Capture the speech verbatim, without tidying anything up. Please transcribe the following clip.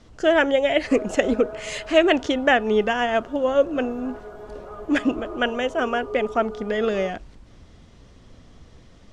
คือทำยังไงถึงจะหยุดให้มันคิดแบบนี้ได้อะเพราะว่ามันมันมันไม่สามารถเปลี่ยนความคิดได้เลยอะ